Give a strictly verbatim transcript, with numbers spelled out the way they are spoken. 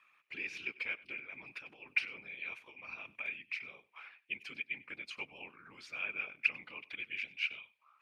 Please look up the lamentable journey of Omar Baijlou into the impenetrable Louisiana jungle television show.